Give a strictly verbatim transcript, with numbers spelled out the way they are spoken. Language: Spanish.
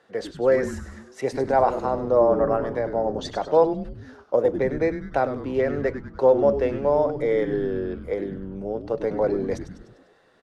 Después, si estoy trabajando, normalmente me pongo música pop, o depende también de cómo tengo el, el mood o tengo el